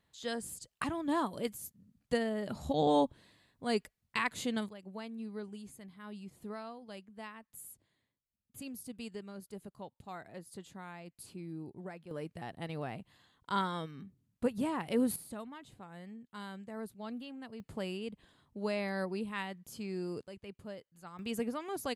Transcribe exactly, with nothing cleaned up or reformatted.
just, I don't know. It's the whole, like, action of, like, when you release and how you throw. Like, that's seems to be the most difficult part, is to try to regulate that anyway. Um, but, yeah, it was so much fun. Um, there was one game that we played where we had to, like, they put zombies. Like, it's almost like